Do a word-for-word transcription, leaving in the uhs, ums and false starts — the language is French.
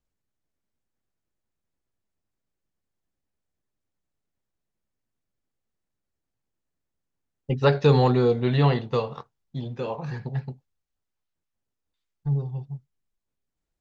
Exactement, le, le lion, il dort. Il dort.